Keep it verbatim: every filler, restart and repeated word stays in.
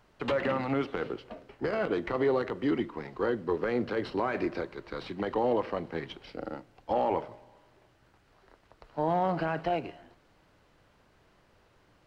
Back on the newspapers. Yeah, they cover you like a beauty queen. Greg Bouvain takes lie detector tests. You'd make all the front pages. Sure. All of them. How long can I take it?